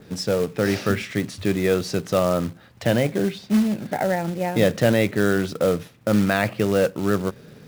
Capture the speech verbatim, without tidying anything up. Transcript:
And so thirty-first Street Studios sits on ten acres? Mm-hmm. Around, yeah. Yeah, ten acres of immaculate river